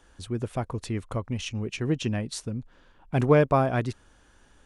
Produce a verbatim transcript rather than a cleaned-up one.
with the faculty of cognition which originates them, and whereby I